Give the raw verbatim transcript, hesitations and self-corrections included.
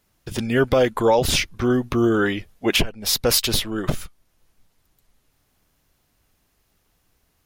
The nearby Grolsch Brew brewery, which had an asbestos roof.